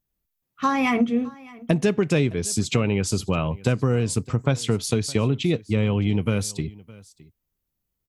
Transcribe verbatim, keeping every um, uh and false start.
Hi, Andrew. And Deborah Davis is joining us as well. Deborah is a professor of sociology at Yale University.